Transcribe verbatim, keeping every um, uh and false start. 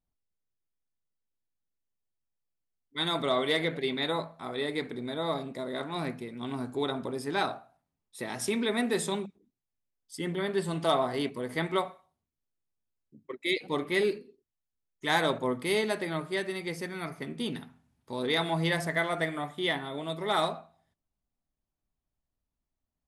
Bueno, pero habría que primero, habría que primero encargarnos de que no nos descubran por ese lado. O sea, simplemente son, simplemente son trabas ahí. Por ejemplo, ¿por qué, por qué el, claro, ¿por qué la tecnología tiene que ser en Argentina? Podríamos ir a sacar la tecnología en algún otro lado.